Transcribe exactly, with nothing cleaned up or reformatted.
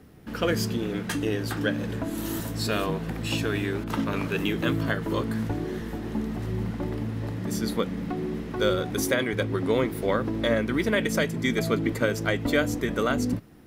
Color scheme is red. So, I'll show you on the new Empire book. This is what the, the standard that we're going for. And the reason I decided to do this was because I just did the last